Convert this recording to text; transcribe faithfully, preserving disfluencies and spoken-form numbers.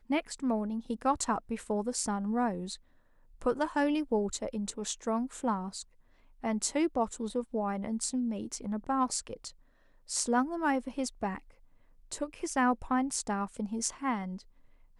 Next morning he got up before the sun rose, put the holy water into a strong flask, and two bottles of wine and some meat in a basket, slung them over his back, took his alpine staff in his hand,